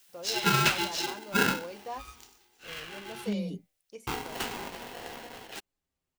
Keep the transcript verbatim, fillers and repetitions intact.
Todavía estamos ahí armando, dando vueltas. Eh, no, no sé, sí. ¿Qué es esto?